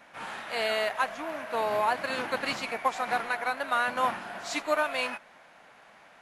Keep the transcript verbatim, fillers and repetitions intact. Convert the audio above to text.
eh, aggiunto altre giocatrici che possono dare una grande mano sicuramente.